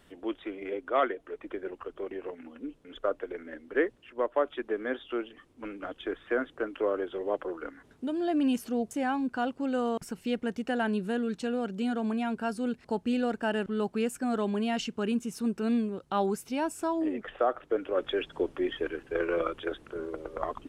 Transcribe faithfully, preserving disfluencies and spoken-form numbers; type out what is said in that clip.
contribuții egale plătite de lucrătorii români în statele membre și va face demersuri în acest sens pentru a rezolva problema. Domnule ministru, se ia în calcul să fie plătite la nivelul celor din România în cazul copiilor care locuiesc în România și părinții sunt în Austria sau? Exact pentru acești copii se referă acest act